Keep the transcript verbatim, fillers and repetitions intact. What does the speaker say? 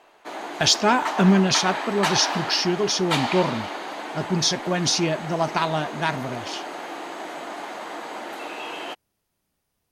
Està amenaçat per la destrucció del seu entorn, a conseqüència de la tala d'arbres.